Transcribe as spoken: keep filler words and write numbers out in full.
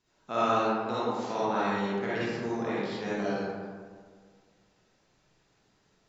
Uh, no, for my primary school and kindergarten.